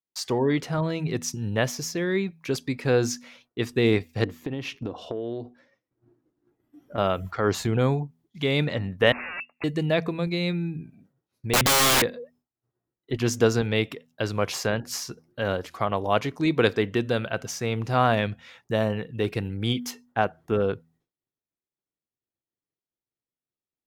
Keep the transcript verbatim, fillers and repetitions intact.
storytelling, it's necessary, just because if they had finished the whole um, Karasuno game and then did the Nekoma game, maybe it just doesn't make as much sense uh, chronologically. But if they did them at the same time, then they can meet at the